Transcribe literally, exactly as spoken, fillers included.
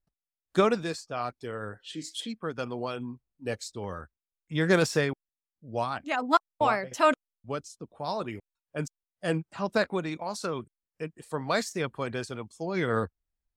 go to this doctor. She's cheaper than the one next door. You're going to say, why? Yeah, a lot more. Totally. What's the quality? And, and health equity also, it, from my standpoint as an employer,